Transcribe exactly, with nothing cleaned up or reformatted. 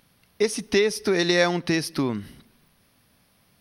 Esse texto ele é um texto